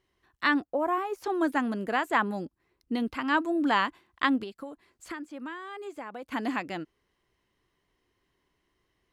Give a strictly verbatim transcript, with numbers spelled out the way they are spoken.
आं अरायसम मोजां मोनग्रा जामुं, नोंथाङा बुंब्ला आं बेखौ सानसेमानि जाबाय थानो हागोन।